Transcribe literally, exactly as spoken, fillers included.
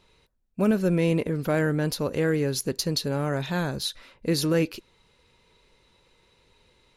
One of the main environmental areas that Tintinara has is Lake